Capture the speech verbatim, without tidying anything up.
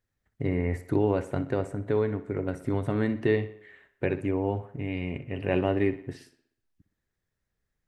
Eh, estuvo bastante, bastante bueno, pero lastimosamente perdió eh, el Real Madrid. Pues